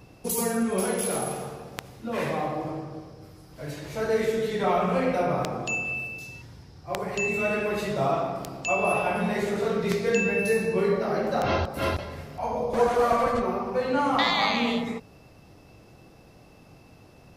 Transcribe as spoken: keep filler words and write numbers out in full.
Suburno haita, lo babu. Shadai shukira haita ba. Aba eti kare pachita, aba hamilai social distance maintain goita haita. Aba kora apa ni? Kaina.